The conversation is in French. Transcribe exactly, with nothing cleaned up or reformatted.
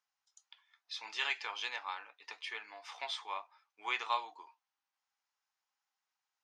Son directeur général est actuellement François Ouédraogo.